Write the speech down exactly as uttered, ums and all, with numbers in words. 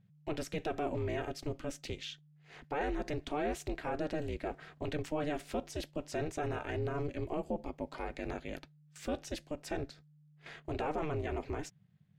Und es geht dabei um mehr als nur Prestige. Bayern hat den teuersten Kader der Liga und im Vorjahr vierzig Prozent seiner Einnahmen im Europapokal generiert. vierzig Prozent. Und da war man ja noch Meister.